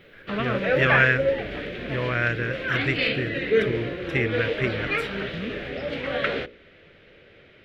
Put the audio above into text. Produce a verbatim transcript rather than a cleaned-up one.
Jag, jag är, jag är addicted till P ett.